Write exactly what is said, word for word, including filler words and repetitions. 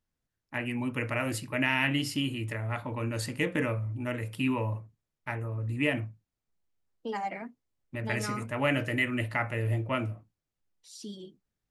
alguien muy preparado en psicoanálisis y trabajo con no sé qué, pero no le esquivo a lo liviano. Claro. Me No, parece que no, está bueno tener un escape de vez en cuando. sí.